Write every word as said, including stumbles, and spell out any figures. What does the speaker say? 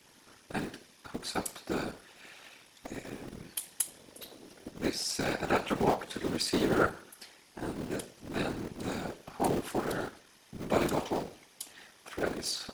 and it hooks up the um, this uh, adapter block to the receiver, and then the hole for the body bottle thread is